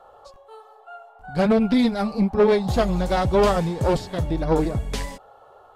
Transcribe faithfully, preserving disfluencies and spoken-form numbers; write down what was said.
Ganon din ang impluwensyang nagagawa ni Oscar De La Hoya.